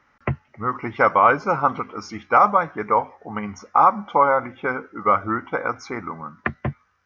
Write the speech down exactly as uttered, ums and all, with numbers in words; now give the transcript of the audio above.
Möglicherweise handelt es sich dabei jedoch um ins Abenteuerliche überhöhte Erzählungen.